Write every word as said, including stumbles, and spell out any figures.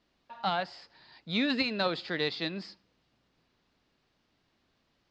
us using those traditions